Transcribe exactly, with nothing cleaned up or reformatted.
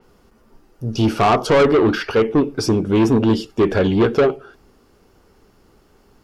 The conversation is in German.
Die Fahrzeuge und Strecken sind wesentlich detaillierter.